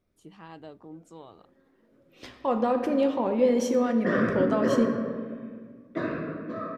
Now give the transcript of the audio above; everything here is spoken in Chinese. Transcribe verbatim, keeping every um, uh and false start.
其他的工作了。好的，祝你好运，希望你能投到信。